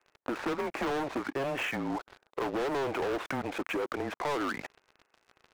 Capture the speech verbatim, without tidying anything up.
The seven kilns of Enshu are well known to all students of Japanese pottery.